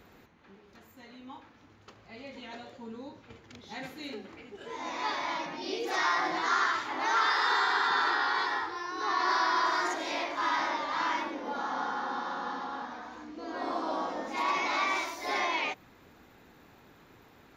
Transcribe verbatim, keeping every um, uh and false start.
السليمة أيدي على القلوب أرسل ثابت الأحرار ناشق الأنوار مبتلى السعي.